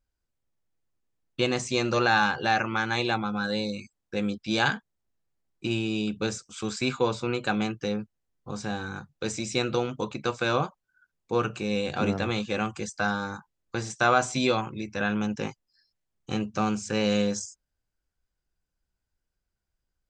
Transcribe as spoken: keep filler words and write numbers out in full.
Viene siendo la, la hermana y la mamá de, de mi tía y pues sus hijos únicamente. O sea, pues sí siento un poquito feo porque ahorita me Claro. dijeron que está, pues está vacío literalmente. Entonces,